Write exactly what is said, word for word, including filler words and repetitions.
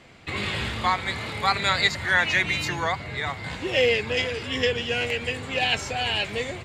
Follow me, follow me on Instagram, J B two Raw. Yeah. Yeah, nigga. You hear the youngin', nigga. We outside, nigga.